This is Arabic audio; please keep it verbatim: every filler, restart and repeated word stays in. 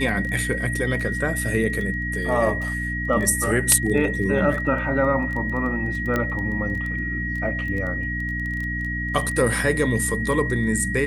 عن اخر اكله انا اكلتها، فهي كانت اه طب الستريبس ايه ايه والمكرونه. اكتر حاجة بقى مفضلة بالنسبة لك عموما في الاكل يعني؟ اكتر حاجه مفضله بالنسبه